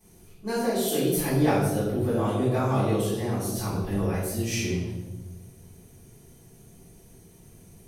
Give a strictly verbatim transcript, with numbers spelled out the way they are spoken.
那在水产养殖的部分哦，因为刚好也有水产养殖场的朋友来咨询。